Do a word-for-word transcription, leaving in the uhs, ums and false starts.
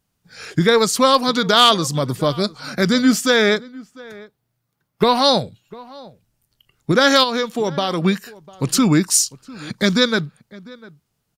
You gave us twelve hundred dollars, motherfucker, and then you said, go home. Go home. Well, that held him for about a week or two weeks, and then the, and then the